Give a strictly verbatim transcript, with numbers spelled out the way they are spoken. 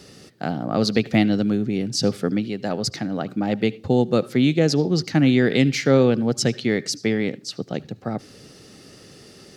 uh, I was a big fan of the movie, and so for me, that was kind of like my big pull. But for you guys, what was kind of your intro, and what's like your experience with like the property?